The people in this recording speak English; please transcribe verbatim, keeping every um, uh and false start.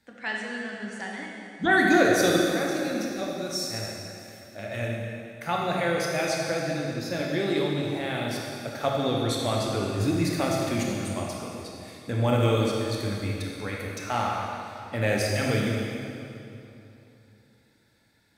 The President of the Senate? Very good. So the President of the Senate. Uh, and Kamala Harris, as President of the Senate, really only has a couple of responsibilities, at least constitutional responsibilities. Then one of those is going to be to break a tie. And as Emma, you